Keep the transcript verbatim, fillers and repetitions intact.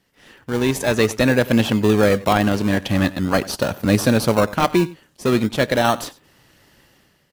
Released as a standard definition Blu-ray by Nozomi Entertainment and Right Stuff. And they sent us over a copy so we can check it out.